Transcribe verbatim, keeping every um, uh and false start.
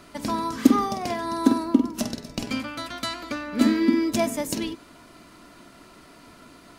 Mm, just a sweet